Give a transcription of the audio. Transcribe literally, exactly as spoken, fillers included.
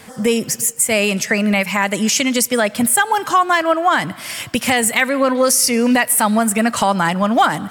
They say in training I've had that you shouldn't just be like, can someone call nine one one? Because everyone will assume that someone's gonna call nine one one.